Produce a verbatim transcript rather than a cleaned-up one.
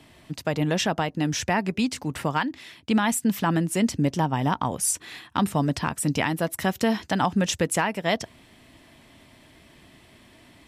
Bei den Löscharbeiten im Sperrgebiet gut voran. Die meisten Flammen sind mittlerweile aus. Am Vormittag sind die Einsatzkräfte dann auch mit Spezialgerät